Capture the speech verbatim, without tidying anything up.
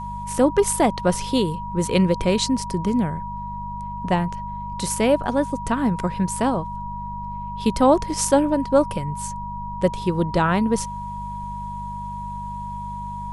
So beset was he with invitations to dinner that, to save a little time for himself, he told his servant Wilkins that he would dine with